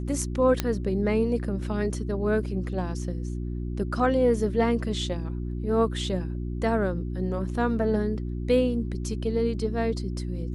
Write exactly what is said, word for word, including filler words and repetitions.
This sport has been mainly confined to the working classes. The colliers of Lancashire, Yorkshire, Durham and Northumberland being particularly devoted to it.